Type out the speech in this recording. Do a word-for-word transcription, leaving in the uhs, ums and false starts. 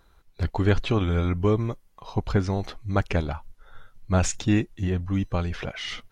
La couverture de l'album représente Makala, masqué et ébloui par les flashs.